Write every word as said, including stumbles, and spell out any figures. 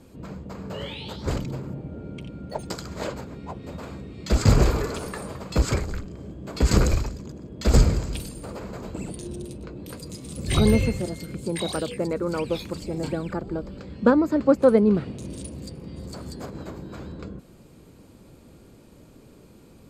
Con eso será suficiente para obtener una o dos porciones de Onkarplot. Vamos al puesto de Nima.